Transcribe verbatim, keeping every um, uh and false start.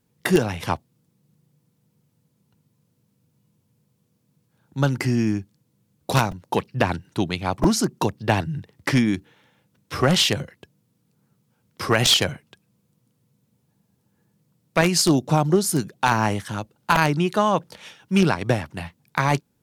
คืออะไรครับมันคือความกดดันถูกไหมครับรู้สึกกดดันคือ pressured pressured ไปสู่ความรู้สึกอายครับอายนี่ก็มีหลายแบบนะอาย